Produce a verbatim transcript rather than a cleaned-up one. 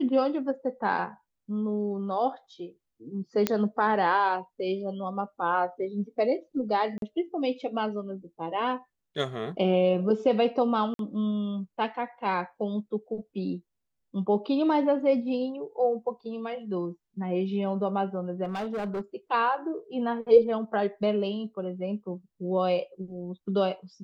de onde você está no norte, seja no Pará, seja no Amapá, seja em diferentes lugares, mas principalmente Amazonas do Pará, uhum. é, você vai tomar um, um tacacá com um tucupi um pouquinho mais azedinho ou um pouquinho mais doce. Na região do Amazonas é mais adocicado e na região para Belém, por exemplo, o, o, sudoeste,